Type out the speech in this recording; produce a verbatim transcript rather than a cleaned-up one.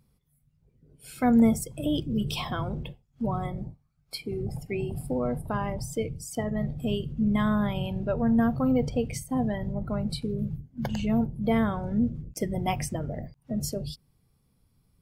From this eight we count one, two, three, four, five, six, seven, eight, nine, but we're not going to take seven, we're going to jump down to the next number. And so